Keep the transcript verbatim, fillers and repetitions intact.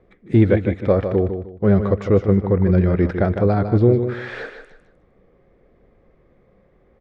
évekig tartó olyan kapcsolat, amikor mi nagyon ritkán találkozunk.